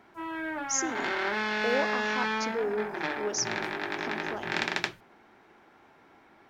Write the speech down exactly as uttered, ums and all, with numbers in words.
See, all I had to do was complain.